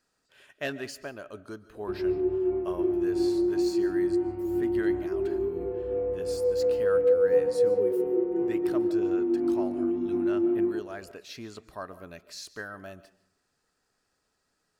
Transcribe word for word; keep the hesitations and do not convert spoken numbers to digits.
And they spend a, a good portion of this this series figuring out who this this character is, who we they come to, to call her Luna, and realize that she is a part of an experiment